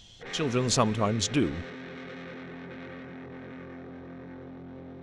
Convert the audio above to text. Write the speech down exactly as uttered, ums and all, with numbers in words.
Children sometimes do.